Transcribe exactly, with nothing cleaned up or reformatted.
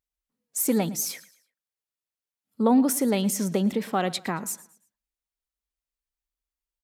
Silêncio. Longos silêncios dentro e fora de casa.